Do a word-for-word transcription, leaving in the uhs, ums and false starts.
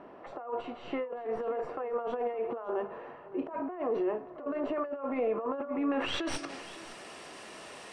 kształcić się, realizować swoje marzenia i plany. I tak będzie. To będziemy robili, bo my robimy wszystko.